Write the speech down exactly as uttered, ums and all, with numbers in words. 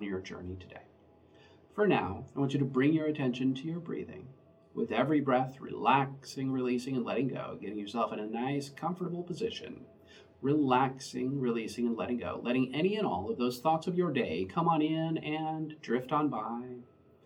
your journey today. For now, I want you to bring your attention to your breathing. With every breath, relaxing, releasing, and letting go, getting yourself in a nice, comfortable position. Relaxing, releasing, and letting go, letting any and all of those thoughts of your day come on in and drift on by.